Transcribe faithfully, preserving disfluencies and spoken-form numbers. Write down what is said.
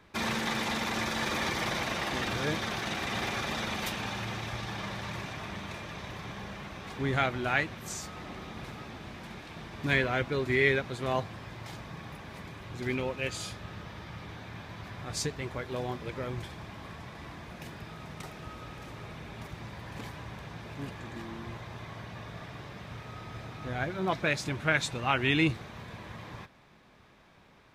We have lights. Now that I build the air up as well. As we notice, I'm sitting quite low onto the ground. Yeah, I'm not best impressed with that really.